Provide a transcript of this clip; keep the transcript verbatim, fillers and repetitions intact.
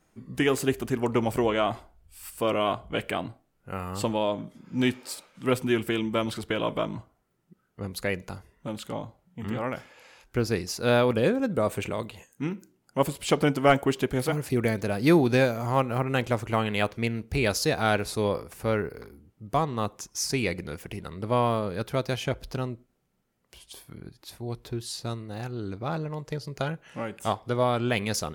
dels riktat till vår dumma fråga förra veckan. Ja. Som var nytt Resident Evil-film. Vem ska spela vem? Vem ska inte? Vem ska inte mm. göra det? Precis, och det är väl ett bra förslag. Mm. Varför köpte du inte Vanquish till P C? Varför gjorde jag inte det? Jo, det har, har den enkla förklaringen i att min P C är så förbannat seg nu för tiden. Det var, jag tror att jag köpte den tjugoelva eller någonting sånt där. Right. Ja, det var länge sedan.